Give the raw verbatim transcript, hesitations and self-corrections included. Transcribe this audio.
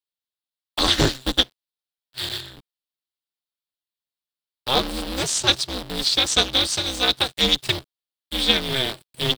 Abi ne saçma bir iş ya. Sen dört sene zaten eğitim üzerine eğitim